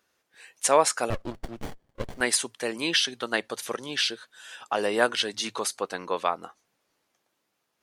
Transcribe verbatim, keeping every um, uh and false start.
Cała skala uczuć, od najsubtelniejszych do najpotworniejszych, ale jakże dziko spotęgowana.